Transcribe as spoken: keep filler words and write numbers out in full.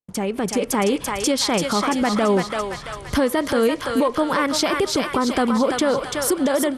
cháy và chữa cháy, chia sẻ khó khăn ban đầu. Thời gian tới, Bộ Công an sẽ tiếp tục quan tâm hỗ trợ, giúp đỡ đơn